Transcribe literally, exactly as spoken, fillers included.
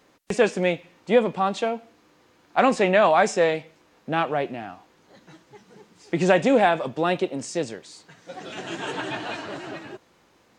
He says to me, do you have a poncho? I don't say no, I say, not right now. Because I do have a blanket and scissors.